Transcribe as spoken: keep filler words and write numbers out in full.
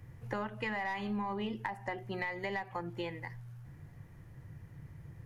Thor quedará inmóvil hasta el final de la contienda.